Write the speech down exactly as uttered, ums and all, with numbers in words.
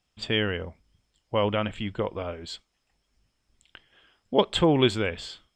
material. Well done if you got those. What tool is this?